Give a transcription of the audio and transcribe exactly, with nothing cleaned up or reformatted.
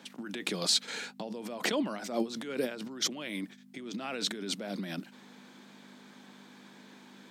ridiculous. Although Val Kilmer, I thought, was good as Bruce Wayne, he was not as good as Batman.